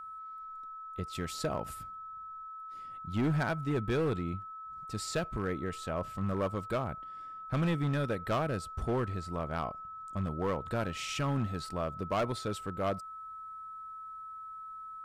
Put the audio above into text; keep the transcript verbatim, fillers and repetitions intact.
It's yourself. You have the ability to separate yourself from the love of God. How many of you know that God has poured his love out on the world? God has shown his love. The Bible says for God